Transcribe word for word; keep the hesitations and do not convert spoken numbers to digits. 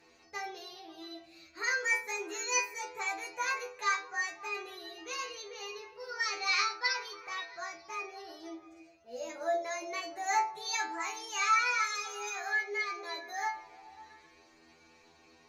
हम संजरस थर थर का पतनी बेरी बेरी पुअरा बारी ता पतनी ए हो ननद के भैया ए हो ननद